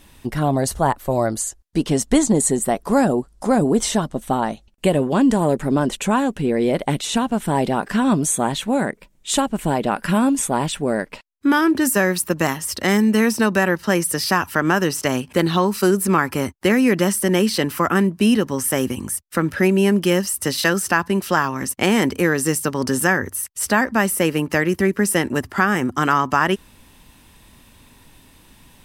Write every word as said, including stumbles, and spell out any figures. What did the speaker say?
commerce platforms. Because businesses that grow, grow with Shopify. Get a one dollar per month trial period at shopify.com slash work. Shopify.com slash work. Mom deserves the best, and there's no better place to shop for Mother's Day than Whole Foods Market. They're your destination for unbeatable savings, from premium gifts to show-stopping flowers and irresistible desserts. Start by saving thirty-three percent with Prime on all body...